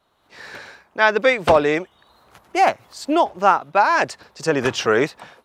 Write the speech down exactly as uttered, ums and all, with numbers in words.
Now the boot volume, yeah, it's not that bad to tell you the truth.